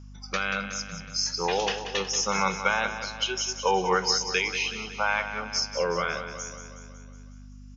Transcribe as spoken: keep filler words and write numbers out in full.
Advancements to offer some advantages over station wagons or vans.